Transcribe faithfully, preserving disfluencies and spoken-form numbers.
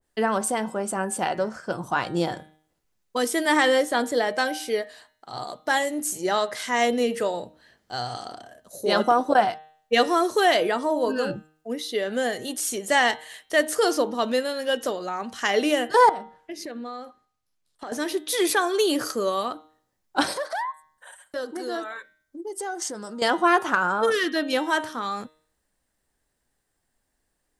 让我现在回想起来都很怀念。我现在还能想起来，当时呃班级要开那种呃活联欢会。联欢会，然后我跟我嗯，同学们一起在在厕所旁边的那个走廊排练对，那什么，好像是《至上励合》的那个歌儿，那个叫什么棉花糖。对对，棉花糖。